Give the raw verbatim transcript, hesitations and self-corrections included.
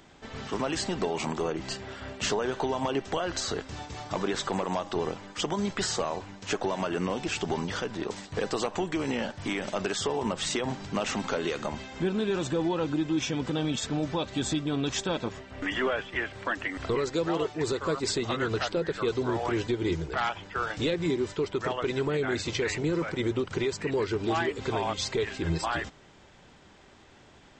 Журналист не должен говорить: человеку ломали пальцы обрезком арматуры, чтобы он не писал. Человеку ломали ноги, чтобы он не ходил. Это запугивание и адресовано всем нашим коллегам. Верны ли разговоры о грядущем экономическом упадке Соединенных Штатов? Но разговоры о закате Соединенных Штатов, я думаю, преждевременны. Я верю в то, что предпринимаемые сейчас меры приведут к резкому оживлению экономической активности.